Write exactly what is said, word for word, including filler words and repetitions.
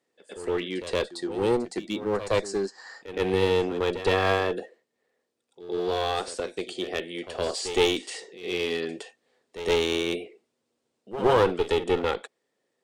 for U T E P to win, to beat North Texas. And then my dad lost, I think he had Utah State, and they won, but they did not